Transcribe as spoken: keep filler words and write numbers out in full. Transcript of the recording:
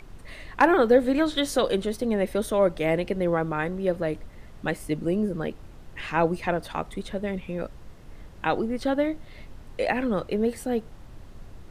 I don't know, their videos are just so interesting and they feel so organic and they remind me of like my siblings and like how we kind of talk to each other and hang out with each other. I I don't know, it makes like